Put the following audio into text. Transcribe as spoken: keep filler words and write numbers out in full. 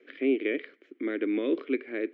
geen recht, maar de mogelijkheid